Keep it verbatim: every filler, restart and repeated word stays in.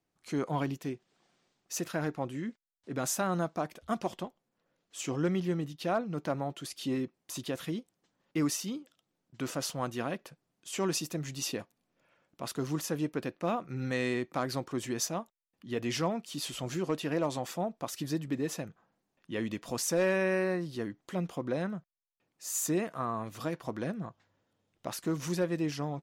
qu'en réalité, c'est très répandu, eh bien, ça a un impact important sur le milieu médical, notamment tout ce qui est psychiatrie, et aussi, de façon indirecte, sur le système judiciaire. Parce que vous le saviez peut-être pas, mais par exemple aux U S A, il y a des gens qui se sont vus retirer leurs enfants parce qu'ils faisaient du B D S M. Il y a eu des procès, il y a eu plein de problèmes. C'est un vrai problème, parce que vous avez des gens